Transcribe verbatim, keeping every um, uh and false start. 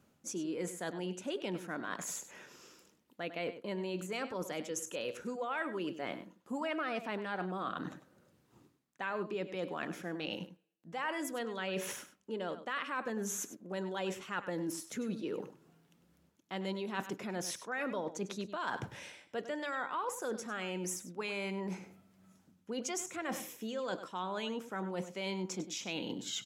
is suddenly taken from us. Like I, in the examples I just gave, who are we then? Who am I if I'm not a mom? That would be a big one for me. That is when life, you know, that happens when life happens to you. And then you have to kind of scramble to keep up. But then there are also times when we just kind of feel a calling from within to change.